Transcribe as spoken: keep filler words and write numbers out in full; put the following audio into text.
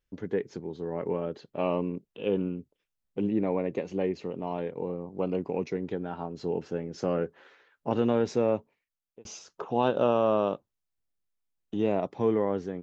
Predictable is the right word. Um, in you know when it gets later at night or when they've got a drink in their hand, sort of thing. So I don't know. It's a it's quite a yeah a polarizing